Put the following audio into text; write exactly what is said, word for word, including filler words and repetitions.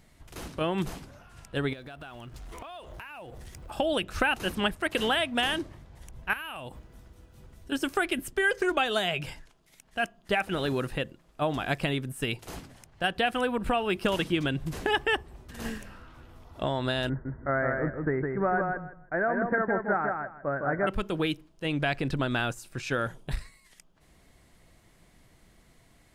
Boom. There we go. Got that one. Oh, ow. Holy crap. That's my freaking leg, man. Ow. There's a freaking spear through my leg. That definitely would have hit. Oh my, I can't even see. That definitely would probably killed a human. Oh man. All right, let's see. Come on. I know I'm a terrible shot, but I gotta put the weight thing back into my mouse for sure.